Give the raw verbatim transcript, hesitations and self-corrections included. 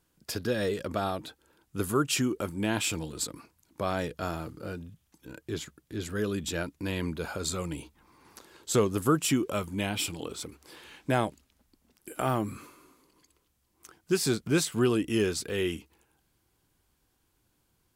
today about The Virtue of Nationalism by uh, an Israeli gent named Hazony. So, The Virtue of Nationalism. Now, um, this is this really is a